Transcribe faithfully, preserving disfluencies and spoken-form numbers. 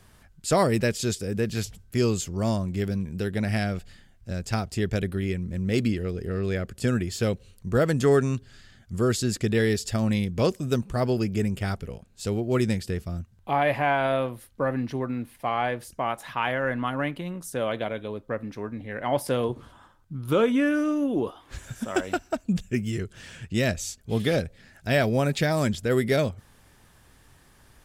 Sorry, that's just that just feels wrong given they're going to have uh, top-tier pedigree and, and maybe early early opportunity. So Brevin Jordan versus Kadarius Toney, both of them probably getting capital. So what, what do you think, Stefan? I have Brevin Jordan five spots higher in my ranking, so I got to go with Brevin Jordan here. Also, the U. Sorry. The U. Yes. Well, good. Yeah, won a challenge. There we go.